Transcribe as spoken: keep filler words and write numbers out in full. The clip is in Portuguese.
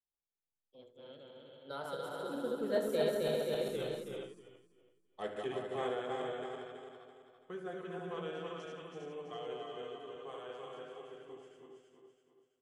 Nossa, tudo que tu fizer assim, assim, assim, assim. Aquilo para. Pois é, que nem parece, mas tipo,